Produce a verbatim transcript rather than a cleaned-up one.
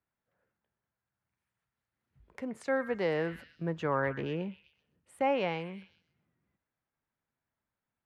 conservative majority saying